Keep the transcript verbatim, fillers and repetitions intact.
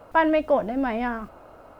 ปันไม่โกรธได้ไหมอ่ะ